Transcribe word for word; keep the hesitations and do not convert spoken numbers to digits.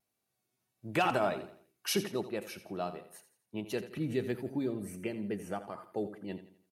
Gadaj! Krzyknął pierwszy kulawiec, niecierpliwie wychuchując z gęby zapach połkniętego